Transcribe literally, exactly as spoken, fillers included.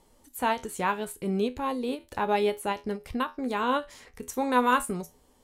Zeit des Jahres in Nepal lebt, aber jetzt seit einem knappen Jahr gezwungenermaßen muss